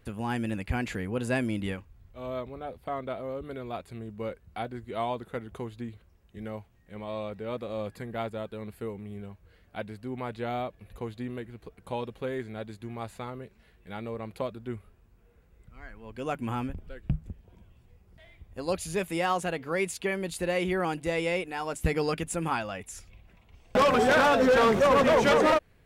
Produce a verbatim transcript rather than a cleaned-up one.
lineman in the country. What does that mean to you? Uh, when I found out, uh, it meant a lot to me, but I just give all the credit to Coach D, you know, and my, uh, the other uh, ten guys out there on the field with me, you know. I just do my job. Coach D make the, call the plays, and I just do my assignment, and I know what I'm taught to do. All right, well, good luck, Muhammad. Thank you. It looks as if the Owls had a great scrimmage today here on day eight. Now let's take a look at some highlights. Go, go, go, go, go, go.